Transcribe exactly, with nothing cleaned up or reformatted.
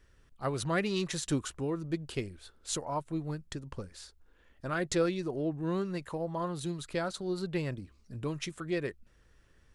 I was mighty anxious to explore the big caves, so off we went to the place. And I tell you, the old ruin they call Montezuma's Castle is a dandy, and don't you forget it.